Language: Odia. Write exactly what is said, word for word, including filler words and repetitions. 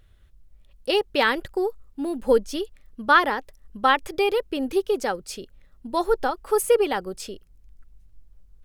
ଏ ପ୍ୟାଣ୍ଟ୍‌କୁ ମୁଁ ଭୋଜି, ବାରାତ୍, ବାର୍ଥଡେରେ ପିନ୍ଧିକି ଯାଉଛି, ବହୁତ ଖୁସି ବି ଲାଗୁଛି ।